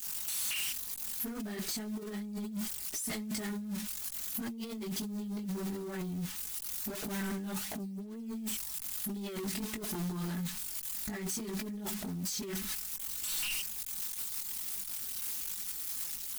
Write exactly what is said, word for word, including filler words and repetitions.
Robert Kyagulanyi Ssentamu magende ki nyinge Bobi Wine okwano lok kom winyo miel ki tuko bola kacel ki lok kom cik.